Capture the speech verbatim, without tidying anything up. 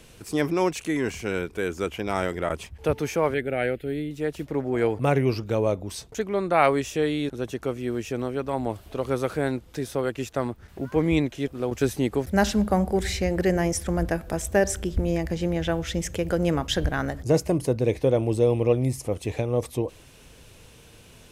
Nie wnuczki już też zaczynają grać. Tatusiowie grają, to i dzieci próbują. Mariusz Gałagus. Przyglądały się i zaciekawiły się, no wiadomo, trochę zachęty, są jakieś tam upominki dla uczestników. W naszym konkursie gry na instrumentach pasterskich imienia Kazimierza Uszyńskiego nie ma przegranych. Zastępca dyrektora Muzeum Rolnictwa w Ciechanowcu